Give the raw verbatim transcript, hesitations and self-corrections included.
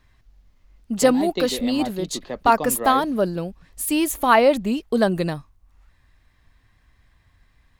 ਜੰਮੂ ਕਸ਼ਮੀਰ ਵਿੱਚ ਪਾਕਿਸਤਾਨ ਵੱਲੋਂ ਸੀਜ਼ਫਾਇਰ ਦੀ ਉਲੰਘਣਾ